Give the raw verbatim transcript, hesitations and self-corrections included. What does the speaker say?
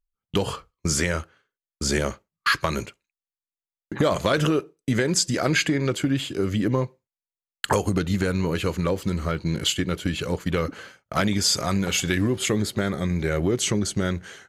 doch sehr, sehr spannend. Ja, weitere Events, die anstehen natürlich, wie immer. Auch über die werden wir euch auf dem Laufenden halten. Es steht natürlich auch wieder einiges an. Es steht der Europe's Strongest Man an, der World's Strongest Man.